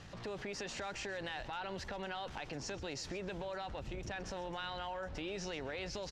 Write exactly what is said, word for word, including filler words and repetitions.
up to a piece of structure and that bottom's coming up, I can simply speed the boat up a few tenths of a mile an hour to easily raise those